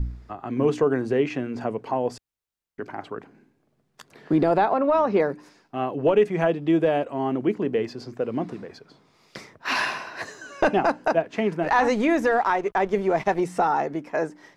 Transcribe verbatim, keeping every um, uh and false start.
Uh, most organizations have a policy for your password. We know that one well here. Uh, what if you had to do that on a weekly basis instead of a monthly basis? Now, that changed that. As a user, I, I give you a heavy sigh because